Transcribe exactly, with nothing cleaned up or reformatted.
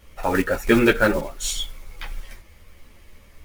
Fabricación de canoas.